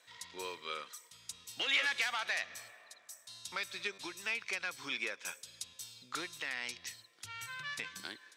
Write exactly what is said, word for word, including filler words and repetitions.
वो बोलिए ना, क्या बात है? मैं तुझे गुड नाइट कहना भूल गया था। Good night.